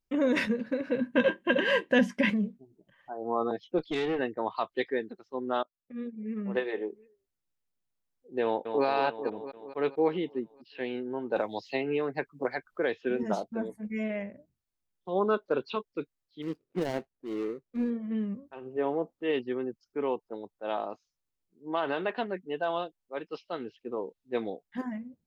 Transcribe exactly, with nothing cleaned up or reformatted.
うん。確かに。はい、もうなんか一切れでなんかもうはっぴゃくえんとかそんなうんうん。レベル。でも、うわーって思う。これコーヒーと一緒に飲んだらもうせんよんひゃく、ごひゃくくくらいするんいや、だって思う。しますね。そうなったらちょっと厳しいなっていううんうん。感じで思って自分で作ろうって思ったら、まあなんだかんだ値段は割としたんですけど、でも、はい。